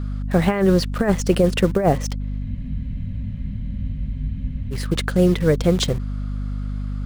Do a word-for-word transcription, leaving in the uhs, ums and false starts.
Her hand was pressed against her breast, which claimed her attention.